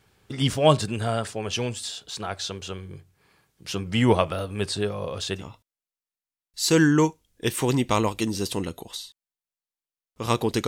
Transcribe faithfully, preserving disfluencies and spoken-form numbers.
Lige i forhold til den her formationssnak, som, som, som vi jo har været med til at, at sætte i. Seul l'eau est fournie par l'organisation de la course. Racontée